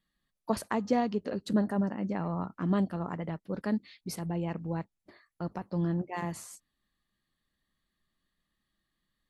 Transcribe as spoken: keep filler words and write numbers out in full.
kos aja gitu, cuman kamar aja. Oh, aman kalau ada dapur kan bisa bayar buat eh, patungan gas.